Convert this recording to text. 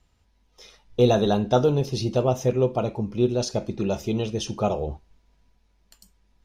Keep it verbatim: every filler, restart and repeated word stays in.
El adelantado necesitaba hacerlo para cumplir las capitulaciones de su cargo.